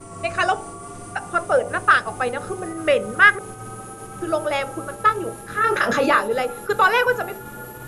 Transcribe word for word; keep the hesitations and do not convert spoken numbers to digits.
นะคะแล้วพอเปิดหน้าต่างออกไปนะคือมันเหม็นมากคือโรงแรมคุณมันตั้งอยู่ข้างถังขยะหรืออะไรคือตอนแรกว่าจะไม่